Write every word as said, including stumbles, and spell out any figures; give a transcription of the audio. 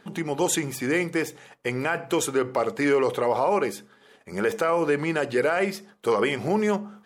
Últimos dos incidentes en actos del Partido de los Trabajadores. En el estado de Minas Gerais, todavía en junio,